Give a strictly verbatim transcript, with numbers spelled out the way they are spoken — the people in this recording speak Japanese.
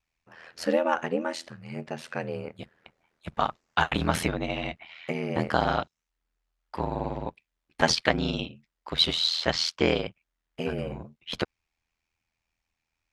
それはありましたね、確かに。ややっぱありますよね。ええ、なんか、こう、確かに、こう出社して、ええ、あの、人